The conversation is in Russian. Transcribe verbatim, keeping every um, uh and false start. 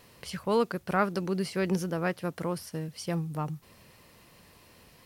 психолог, и правда буду сегодня задавать вопросы всем вам.